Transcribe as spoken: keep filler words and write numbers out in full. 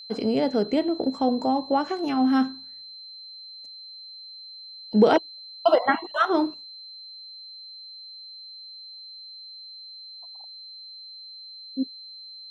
Chị nghĩ là thời tiết nó cũng không có quá khác nhau ha. Bữa có bị nắng quá không?